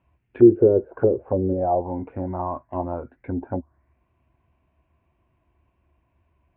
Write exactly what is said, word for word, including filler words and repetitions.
Two tracks cut from the album came out on a contemporary